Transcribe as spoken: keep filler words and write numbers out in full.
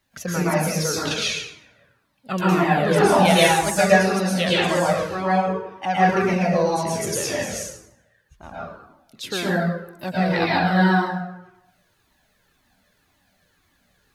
maximize search. Oh my God. Yes. yes. Like those yeah. yeah. where I throw everything that belongs to six. So. True. True. Okay. okay. Uh,